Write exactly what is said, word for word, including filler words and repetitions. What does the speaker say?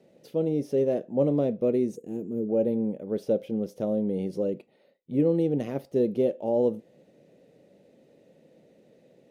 It's funny you say that. One of my buddies at my wedding reception was telling me, he's like, you don't even have to get all of